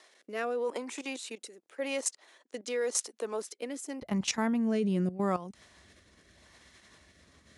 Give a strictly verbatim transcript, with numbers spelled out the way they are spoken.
Now I will introduce you to the prettiest, the dearest, the most innocent and charming lady in the world.